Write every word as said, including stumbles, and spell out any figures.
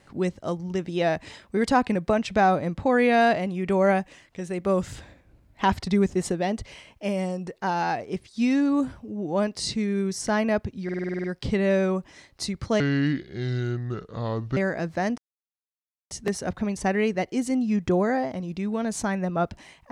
with Olivia. We were talking a bunch about Emporia and Eudora because they both have to do with this event. And uh, if you want to sign up your, your kiddo to play in uh, their event this upcoming Saturday, that is in Eudora, and you do want to sign them up